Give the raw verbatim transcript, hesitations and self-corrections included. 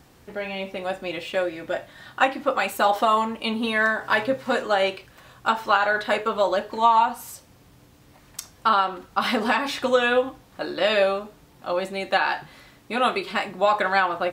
bring anything with me to show you, but I could put my cell phone in here. I could put like a flatter type of a lip gloss, um, eyelash glue. Hello, always need that. You don't want to be walking around with like